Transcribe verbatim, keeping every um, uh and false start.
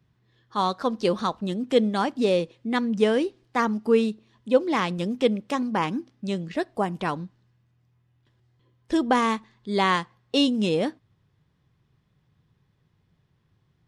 Họ không chịu học những kinh nói về năm giới, tam quy, vốn là những kinh căn bản nhưng rất quan trọng. Thứ ba là y nghĩa.